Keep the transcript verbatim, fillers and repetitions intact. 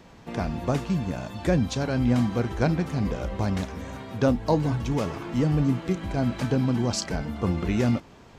Kan baginya ganjaran yang berganda-ganda banyaknya, dan Allah jualah yang menyempitkan dan meluaskan pemberian